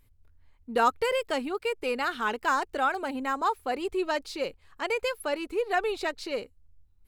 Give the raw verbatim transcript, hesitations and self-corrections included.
ડૉક્ટરે કહ્યું કે તેનાં હાડકાં ત્રણ મહિનામાં ફરીથી વધશે અને તે ફરીથી રમી શકશે.